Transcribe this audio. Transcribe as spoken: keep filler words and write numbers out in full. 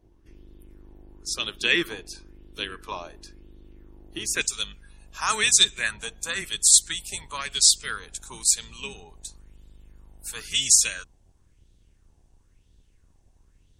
"The son of David," they replied. He said to them, "How is it then that David, speaking by the Spirit, calls him Lord? For he said,